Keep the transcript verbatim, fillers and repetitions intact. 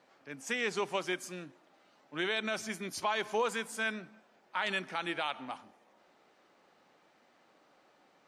den C S U-Vorsitzenden. Und wir werden aus diesen zwei Vorsitzenden einen Kandidaten machen.